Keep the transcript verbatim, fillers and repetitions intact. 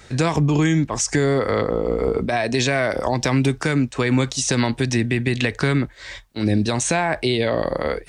d'or brume parce que euh, bah déjà en termes de com, toi et moi qui sommes un peu des bébés de la com, on aime bien ça et, euh,